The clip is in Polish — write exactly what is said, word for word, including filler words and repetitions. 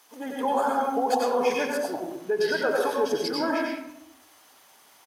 Jej duch po staroświecku, lecz że tak sobie życzyłeś?